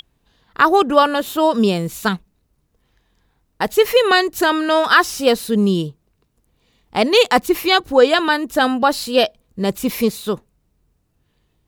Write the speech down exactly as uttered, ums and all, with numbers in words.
ahodoɔ no so mmiɛnsa. Atifi mantam no ahyeɛ so nie. Ɛne atifi apueeɛ mantam bɔhyeɛ n'atifi so.